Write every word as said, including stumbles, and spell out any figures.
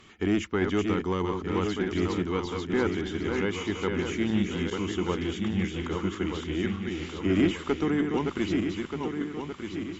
Речь пойдет о главах двадцать три двадцать пять, содержащих обличение Иисуса в адрес книжников и фарисеев, и речь, в которой он презентует.